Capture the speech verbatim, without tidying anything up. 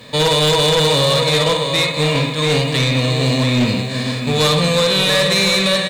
ربكم توقنون وهو الذي مد